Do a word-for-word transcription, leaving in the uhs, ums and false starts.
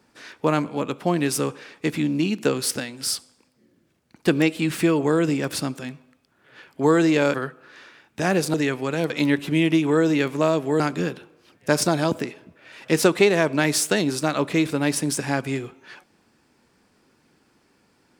What I'm, what the point is, though, if you need those things to make you feel worthy of something, worthy of, that is worthy of whatever, in your community, worthy of love, we're not good. That's not healthy. It's okay to have nice things. It's not okay for the nice things to have you.